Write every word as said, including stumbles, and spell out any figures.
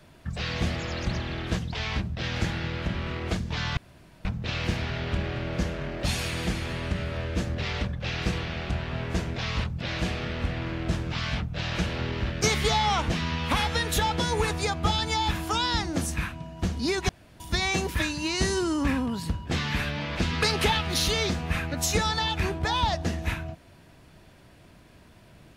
You're not in bed.